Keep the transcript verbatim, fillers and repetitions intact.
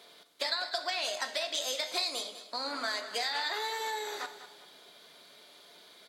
Get out the way, a baby ate a penny. Oh my God.